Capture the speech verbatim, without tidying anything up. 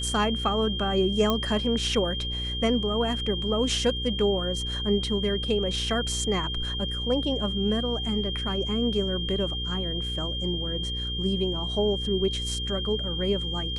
outside, followed by a yell cut him short. Then blow after blow shook the doors until there came a sharp snap, a clinking of metal, and a triangular bit of iron fell inwards, leaving a hole through which struggled a ray of light.